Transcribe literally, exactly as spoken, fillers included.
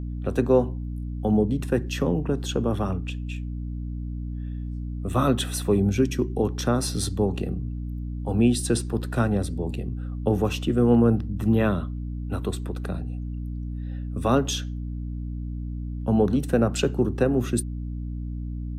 Dlatego o modlitwę ciągle trzeba walczyć. Walcz w swoim życiu o czas z Bogiem, o miejsce spotkania z Bogiem, o właściwy moment dnia na to spotkanie. Walcz o modlitwę na przekór temu wszystkiemu,